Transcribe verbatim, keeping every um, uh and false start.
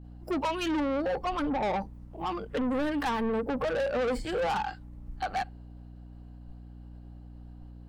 กูก็ไม่รู้ก็มันบอกว่ามันเป็นเพื่อนกันแล้วกูก็เลยเออเชื่อแต่แบบ